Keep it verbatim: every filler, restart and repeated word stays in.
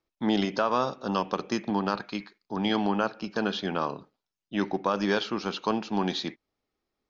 Militava en el partit monàrquic Unió Monàrquica Nacional i ocupà diversos escons municipals.